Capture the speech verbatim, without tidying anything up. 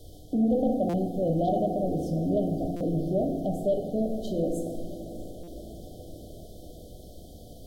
Un departamento de larga tradición blanca eligió a Sergio Chiesa.